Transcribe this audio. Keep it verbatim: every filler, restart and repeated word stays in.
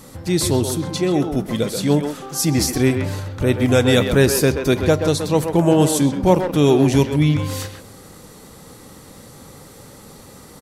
Son soutien aux populations sinistrées. Près d'une année après cette catastrophe, comment se porte aujourd'hui